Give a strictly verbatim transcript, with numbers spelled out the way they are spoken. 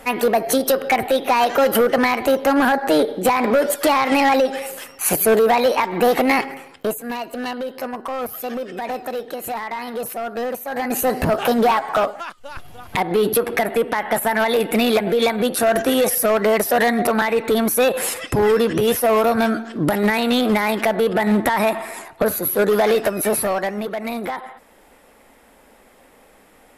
की बच्ची चुप करती, काय को झूठ मारती, तुम होती जानबूझ के हारने वाली ससुरी वाली। अब देखना इस मैच में भी तुमको उससे भी बड़े तरीके से हराएंगे, सौ डेढ़ सौ रन से ठोकेंगे आपको। अभी चुप करती पाकिस्तान वाली, इतनी लंबी लंबी छोड़ती, ये सौ डेढ़ सौ रन तुम्हारी टीम से पूरी बीस ओवरों में बनना ही नहीं, ना ही कभी बनता है। और ससुरी वाली तुमसे सौ रन नहीं बनेगा।